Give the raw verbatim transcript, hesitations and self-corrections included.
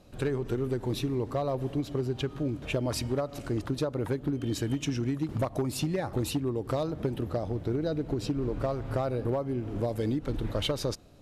Trei hotărâri de Consiliul Local au avut unsprezece puncte și am asigurat că instituția prefectului prin serviciul juridic va consilia Consiliul Local pentru ca hotărârea de Consiliul Local care probabil va veni, pentru că așa s-a